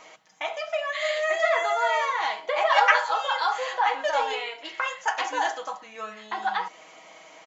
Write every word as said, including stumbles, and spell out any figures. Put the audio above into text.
anything famous actually I don't know eh that's why I also I also I feel that you you find some excuses to talk to you only